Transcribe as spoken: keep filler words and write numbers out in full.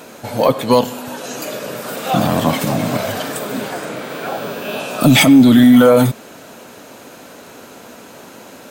الله أكبر. بسم الله الرحمن الرحيم. الحمد لله